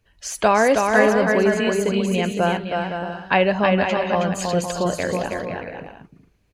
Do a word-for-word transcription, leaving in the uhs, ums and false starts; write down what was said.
STAR is part of the Boise City, Nampa, Idaho Metropolitan Statistical Area.